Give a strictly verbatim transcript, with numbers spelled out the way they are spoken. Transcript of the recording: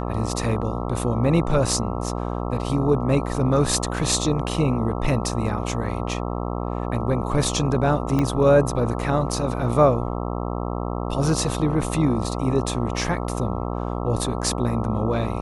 at his table before many persons that he would make the most Christian king repent the outrage. And when questioned about these words by the Count of Avaux, positively refused either to retract them or to explain them away.